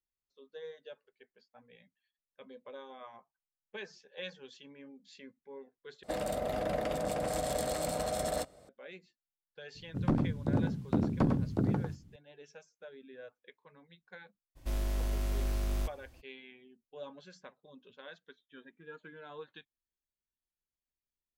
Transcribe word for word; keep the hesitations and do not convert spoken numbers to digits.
de ella, porque pues también, también para, pues eso, sí, mi, sí por cuestión del país. Entonces siento que una de las cosas que más aspiro es tener esa estabilidad económica para que podamos estar juntos, ¿sabes? Pues yo sé que ya soy un adulto y